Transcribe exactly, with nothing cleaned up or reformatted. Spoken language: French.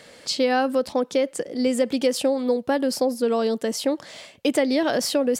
Tchéa, votre enquête « Les applications n'ont pas le sens de l'orientation » est à lire sur le